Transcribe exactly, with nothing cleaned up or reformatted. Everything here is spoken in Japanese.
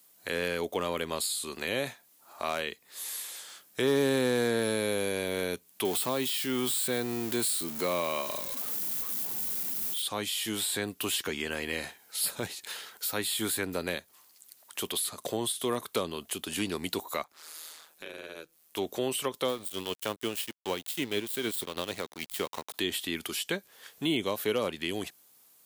えー、行われますね。はい。えーっと、最終戦ですが、最終戦としか言えないね。最、最終戦だね。ちょっとさ、コンストラクターのちょっと順位を見とくか。えー、っと、コンストラクターズのチャンピオンシップはいちいメルセデスがななひゃくいちは確定しているとして、にいがフェラーリでよんひゃく